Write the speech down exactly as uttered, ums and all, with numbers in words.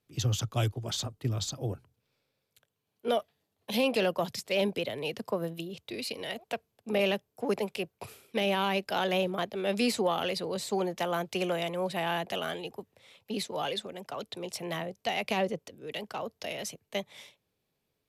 isossa kaikuvassa tilassa on? No henkilökohtaisesti en pidä niitä kovin viihtyisinä, että meillä kuitenkin meidän aikaa leimaa tämmöinen visuaalisuus, suunnitellaan tiloja, niin usein ajatellaan niin kuin visuaalisuuden kautta, miltä se näyttää ja käytettävyyden kautta ja sitten